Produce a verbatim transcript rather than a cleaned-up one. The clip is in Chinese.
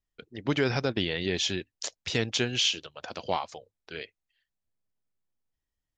你不觉得他的脸也是偏真实的吗？他的画风，对。